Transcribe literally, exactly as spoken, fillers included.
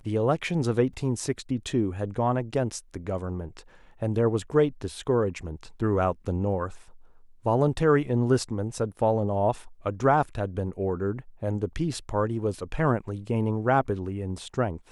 The elections of eighteen sixty-two had gone against the government, and there was great discouragement throughout the North. Voluntary enlistments had fallen off, a draft had been ordered, and the peace party was apparently gaining rapidly in strength.